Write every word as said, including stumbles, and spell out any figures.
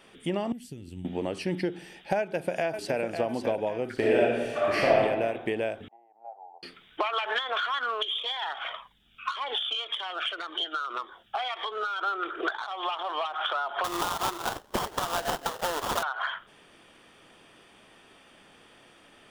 İnanırsınız mı buna? Çünki hər dəfə əfv sərəncamı qabağı belə şayələr, belə... Valla mən həmişə hər şeyə çalışıram, inanım. Əgər bunların Allahı varsa, bunların bir balaca da olsa,